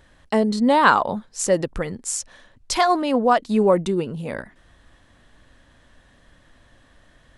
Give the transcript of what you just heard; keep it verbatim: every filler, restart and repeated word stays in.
"And now," said the prince, "tell me what you are doing here."